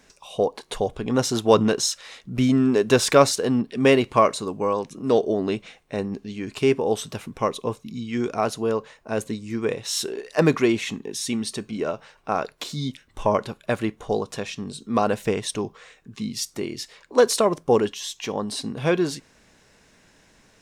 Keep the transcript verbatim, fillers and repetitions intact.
hot topic, and this is one that's been discussed in many parts of the world, not only in the U K but also different parts of the E U as well as the U S. Immigration, it seems to be a, a key part of every politician's manifesto these days. Let's start with Boris Johnson. How does